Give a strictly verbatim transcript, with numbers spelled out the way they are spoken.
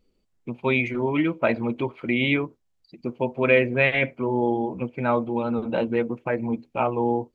Se for em julho, faz muito frio. Se tu for, por exemplo, no final do ano, dezembro, faz muito calor.